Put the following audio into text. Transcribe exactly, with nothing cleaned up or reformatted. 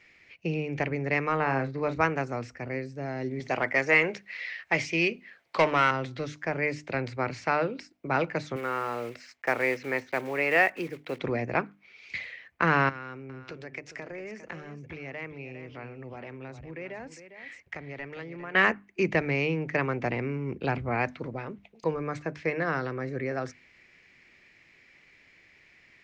i intervindrem a les dues bandes dels carrers de Lluís de Requesens, així com als dos carrers transversals, val? Que són els carrers Mestre Morera i Doctor Truedra. En tots aquests carrers ampliarem i renovarem les voreres, canviarem l'enllumenat i també incrementarem l'arbrat urbà, com hem estat fent a la majoria dels